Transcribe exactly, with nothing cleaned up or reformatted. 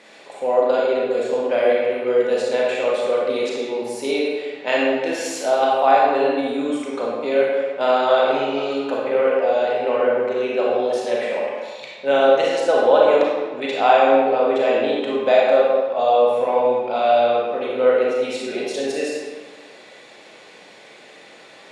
for the A W S Home Directory where the snapshots.txt will save, and this uh, file will be used to compare uh, in compare uh, in order to delete the whole snapshot. Uh, this is the volume which I uh, which I need to back up uh, from uh, particular E C two instances.